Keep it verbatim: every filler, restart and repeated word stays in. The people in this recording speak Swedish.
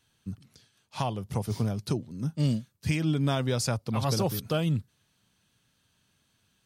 halvprofessionell ton. Mm. Till när vi har sett dem ja, ha spelat ofta in.